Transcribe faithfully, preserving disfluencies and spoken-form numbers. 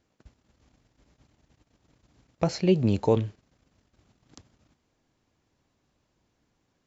последний кон